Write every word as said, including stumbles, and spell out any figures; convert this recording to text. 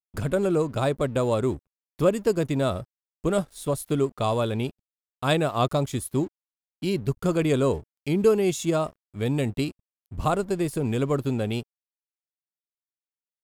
ఘటనలో గాయపడ్డ వారు త్వరితగతిన పునఃస్వస్థులు కావాలని ఆయన ఆకాంక్షిస్తూ, ఈ దుఃఖఘడియలో ఇండోనేషియా వెన్నంటి భారతదేశం నిలబడుతుందని